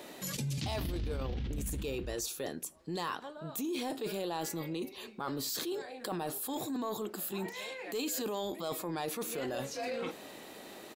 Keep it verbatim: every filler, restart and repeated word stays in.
Every girl needs a gay best friend. Nou, die heb ik helaas nog niet. Maar misschien kan mijn volgende mogelijke vriend deze rol wel voor mij vervullen.